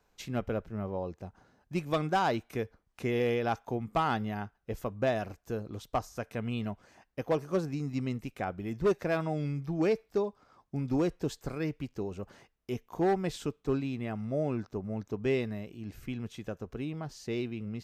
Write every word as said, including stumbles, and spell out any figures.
cinema per la prima volta. Dick Van Dyke che la accompagna e fa Bert, lo spazzacamino, è qualcosa di indimenticabile. I due creano un duetto, un duetto strepitoso, e come sottolinea molto molto bene il film citato prima, Saving